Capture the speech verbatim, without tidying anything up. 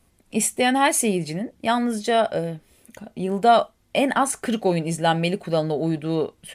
İsteyen her seyircinin yalnızca e, yılda en az kırk oyun izlenmeli kuralına uyduğu